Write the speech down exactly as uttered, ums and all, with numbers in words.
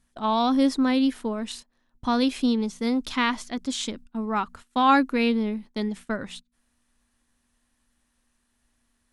all his mighty force, Polyphemus then cast at the ship a rock far greater than the first.